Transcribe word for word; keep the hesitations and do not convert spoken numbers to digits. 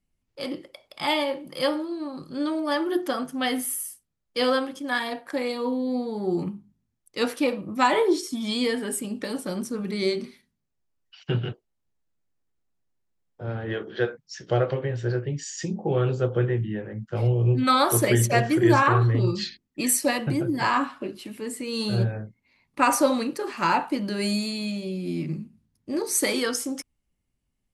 Ele, é, eu não, não lembro tanto, mas eu lembro que na época eu, eu fiquei vários dias assim pensando sobre ele. Ah, eu já, se para pra pensar, já tem cinco anos da pandemia, né? Então eu não tô Nossa, com ele isso é tão fresco na bizarro. mente. Isso é bizarro. Tipo assim, É, passou muito rápido e não sei, eu sinto.